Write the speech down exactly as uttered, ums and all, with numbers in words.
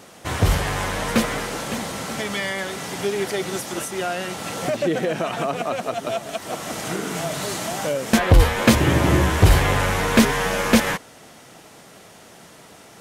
Hey man, you videotaping this for the C I A? Yeah. uh,